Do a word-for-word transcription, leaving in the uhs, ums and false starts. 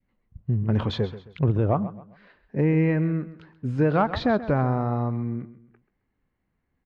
אני חושב. אבל זה רע? זה רק שאתה...